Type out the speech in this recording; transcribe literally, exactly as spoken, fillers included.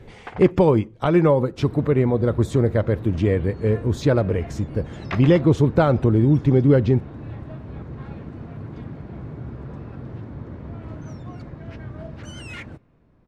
E poi alle nove ci occuperemo della questione che ha aperto il G R, eh, ossia la Brexit. Vi leggo soltanto le ultime due agenzie.